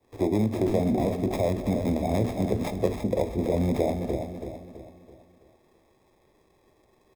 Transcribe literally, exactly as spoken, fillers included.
berühmt für seinen ausgezeichneten Reif und entsprechend auch für seine Gabe.